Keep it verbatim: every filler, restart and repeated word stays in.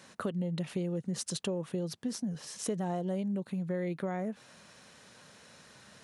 couldn't interfere with Mister Storefield's business, said Aileen, looking very grave.